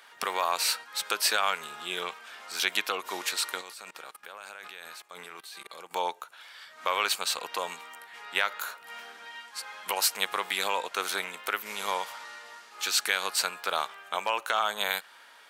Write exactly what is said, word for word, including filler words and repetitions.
pro vás speciální díl s ředitelkou Českého centra v Bělehradě, s paní Lucí Orbok. Bavili jsme se o tom, jak vlastně probíhalo otevření prvního Českého centra na Balkáně,